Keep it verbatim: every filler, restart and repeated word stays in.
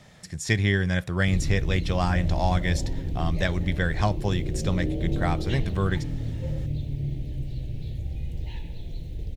Could sit here, and then if the rains hit late July into August, um, that would be very helpful. You could still make a good crop. So I think the verdict